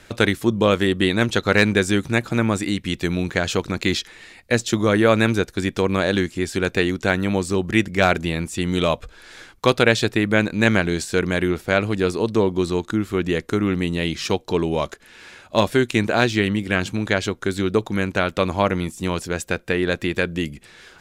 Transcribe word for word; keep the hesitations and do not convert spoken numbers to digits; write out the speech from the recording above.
Katari futball vé bé nem csak a rendezőknek, hanem az építő munkásoknak is. Ezt sugallja a nemzetközi torna előkészületei után nyomozó Brit Guardian című lap. Katar esetében nem először merül fel, hogy az ott dolgozó külföldiek körülményei sokkolóak. A főként ázsiai migráns munkások közül dokumentáltan harmincnyolc vesztette életét eddig.